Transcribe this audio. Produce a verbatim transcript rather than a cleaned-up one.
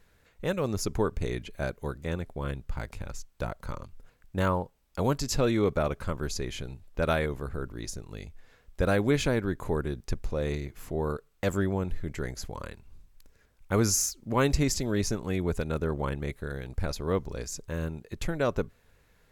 and on the support page at organic wine podcast dot com. Now, I want to tell you about a conversation that I overheard recently that I wish I had recorded to play for everyone who drinks wine. I was wine tasting recently with another winemaker in Paso Robles, and it turned out that